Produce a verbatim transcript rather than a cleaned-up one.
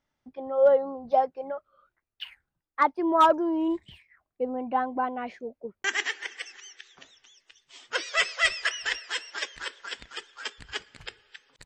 kino mi je kino àti mo ọdún yìí èmi dangba na ṣoko